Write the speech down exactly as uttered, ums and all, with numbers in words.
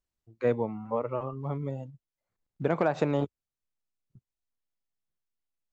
جايبه من بره، المهم يعني بناكل عشان نعيش.